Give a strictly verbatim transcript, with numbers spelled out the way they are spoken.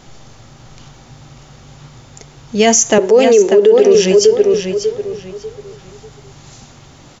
Я с тобой не буду дружить